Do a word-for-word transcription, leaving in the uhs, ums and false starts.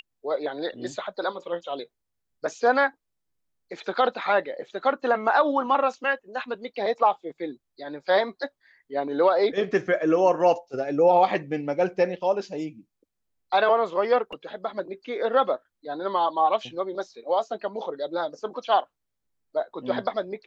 يعني لسه حتى الان ما اتفرجتش عليها. بس انا افتكرت حاجه، افتكرت لما اول مره سمعت ان احمد مكي هيطلع في فيلم، يعني فاهم يعني اللي هو ايه انت اللي هو الربط ده اللي هو واحد من مجال تاني خالص هيجي. انا وانا صغير كنت احب احمد مكي الرابر، يعني انا ما اعرفش ان هو بيمثل، هو اصلا كان مخرج قبلها بس انا ما كنتش اعرف. كنت بحب احمد مكي